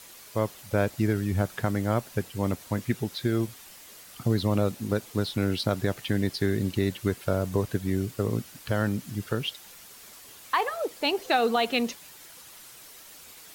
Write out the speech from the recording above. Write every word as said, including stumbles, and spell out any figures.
up that either of you have coming up that you want to point people to? I always want to let listeners have the opportunity to engage with uh, both of you. So, Taryn, you first. I don't think so. Like in